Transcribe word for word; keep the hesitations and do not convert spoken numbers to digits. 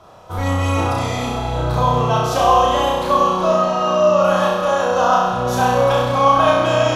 Con la gioia e col colore della gente come me.